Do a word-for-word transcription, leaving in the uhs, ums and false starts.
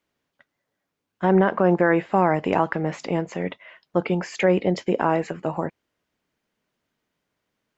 "I'm not going very far," the alchemist answered, looking straight into the eyes of the horseman.